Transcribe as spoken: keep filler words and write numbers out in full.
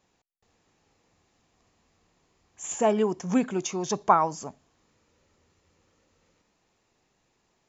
салют выключи уже паузу